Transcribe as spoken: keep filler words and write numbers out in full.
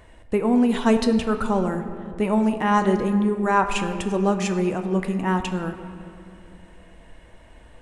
They only heightened her color. They only added a new rapture to the luxury of looking at her.